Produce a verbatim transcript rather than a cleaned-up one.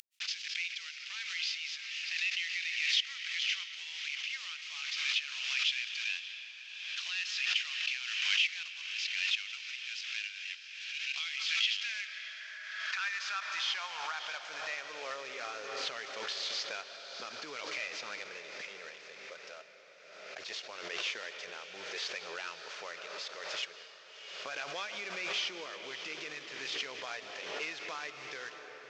It's a debate during the primary season, and then you're going to get screwed because Trump will only appear on Fox in the general election after that. Classic Trump counterpunch. You got to love this guy, Joe. Nobody does it better than him. All right, so just to tie this up, this show, and wrap it up for the day a little early. Uh, sorry, folks. It's just uh, I'm doing okay. It's not like I'm in any pain or anything, but uh, I just want to make sure I can uh, move this thing around before I get the scar tissue. But I want you to make sure we're digging into this Joe Biden thing. Is Biden dirty?